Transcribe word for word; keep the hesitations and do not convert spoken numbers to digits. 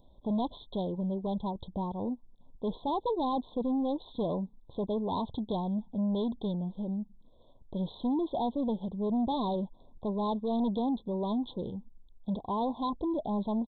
The next day, when they went out to battle, they saw the lad sitting there still, so they laughed again and made game of him. But as soon as ever they had ridden by, the lad ran again to the lime tree, and all happened as on the